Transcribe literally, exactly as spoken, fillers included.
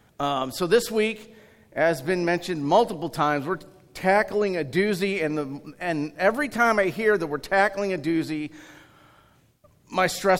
Um, so this week, as been mentioned multiple times, we're tackling a doozy, and the and every time I hear that we're tackling a doozy, my stress